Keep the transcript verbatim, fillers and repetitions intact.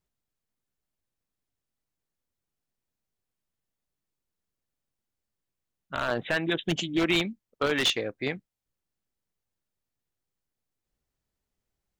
Ha, sen diyorsun ki göreyim, öyle şey yapayım.